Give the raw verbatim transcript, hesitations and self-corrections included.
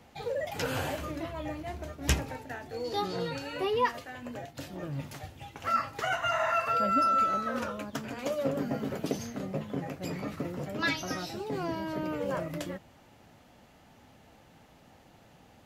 Dulu ngomongnya pertemuan dapat seratus, tapi ternyata enggak. Banyak di online nawarin. Main.